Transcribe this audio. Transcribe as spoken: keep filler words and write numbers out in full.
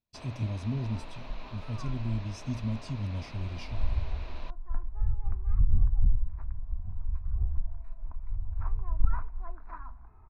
С этой возможностью мы хотели бы объяснить мотивы нашего решения.